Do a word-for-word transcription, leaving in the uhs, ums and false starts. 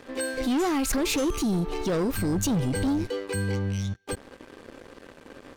鱼儿从水底游浮进于冰。